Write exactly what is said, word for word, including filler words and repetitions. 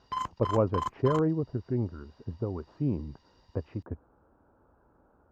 but was as chary with her fingers as though it seemed that she could